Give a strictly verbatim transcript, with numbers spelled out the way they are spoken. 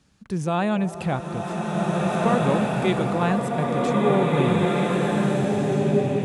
Zion is captive. Spargo gave a glance at the two old men.